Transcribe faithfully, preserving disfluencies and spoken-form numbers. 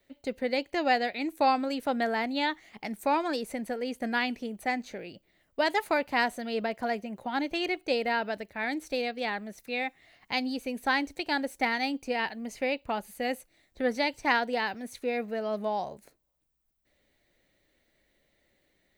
to predict the weather informally for millennia and formally since at least the nineteenth century. Weather forecasts are made by collecting quantitative data about the current state of the atmosphere and using scientific understanding to atmospheric processes to project how the atmosphere will evolve.